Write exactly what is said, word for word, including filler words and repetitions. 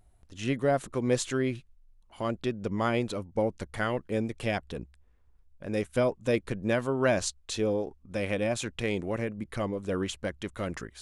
The geographical mystery haunted the minds of both the Count and the captain, and they felt they could never rest till they had ascertained what had become of their respective countries.